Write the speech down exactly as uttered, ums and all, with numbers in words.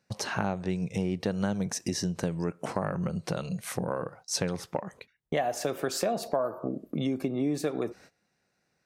not having a Dynamics isn't a requirement then for SalesSpark. Yeah, so for SalesSpark, you can use it with